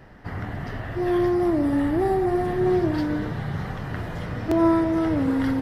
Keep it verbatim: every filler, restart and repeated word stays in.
La la la la la la la la la.